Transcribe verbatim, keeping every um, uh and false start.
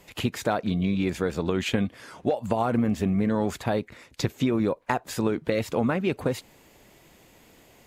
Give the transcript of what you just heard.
to kickstart your New Year's resolution, what vitamins and minerals take to feel your absolute best, or maybe a question